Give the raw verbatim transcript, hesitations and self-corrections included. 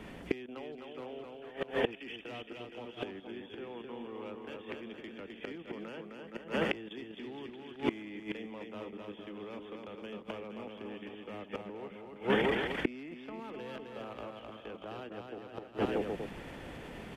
que não estão registrados no Conselho. Esse é um número até significativo, né? Existem outros que têm mandado de segurança também para não se registrar conosco. E isso é um alerta à sociedade, à população.